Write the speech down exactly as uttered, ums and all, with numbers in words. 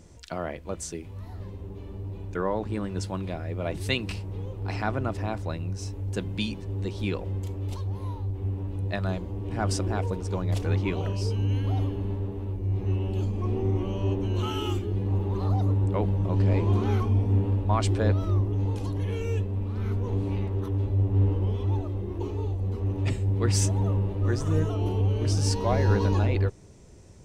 Alright, let's see. They're all healing this one guy, but I think I have enough halflings to beat the heal. And I have some halflings going after the healers. Oh, okay. Mosh pit. where's, where's the, where's the squire or the knight? Or